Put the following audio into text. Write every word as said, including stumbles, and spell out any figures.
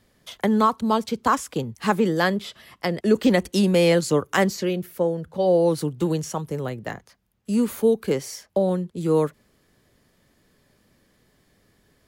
and not multitasking, having lunch and looking at emails or answering phone calls or doing something like that. You focus on your